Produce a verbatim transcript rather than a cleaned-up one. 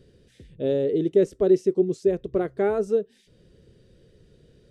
É, ele quer se parecer como certo para casa.